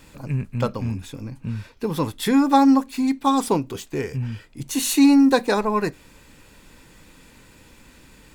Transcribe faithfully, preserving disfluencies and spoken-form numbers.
だと思うんですよね、うんうんうん、でもその中盤のキーパーソンとしていちシーンだけ現れて